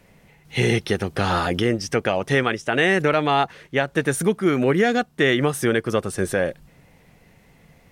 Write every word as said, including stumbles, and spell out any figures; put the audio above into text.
平家とか源氏とかをテーマにしたねドラマやっててすごく盛り上がっていますよね、久保田先生。